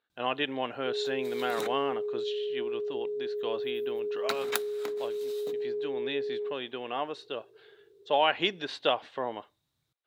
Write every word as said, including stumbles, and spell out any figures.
And I didn't want her seeing the marijuana because she would have thought this guy's here doing drugs. Like, if he's doing this, he's probably doing other stuff. So I hid the stuff from her.